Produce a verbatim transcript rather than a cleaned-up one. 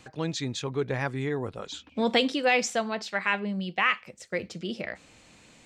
Lindsay, and so good to have you here with us. Well, thank you guys so much for having me back. It's great to be here.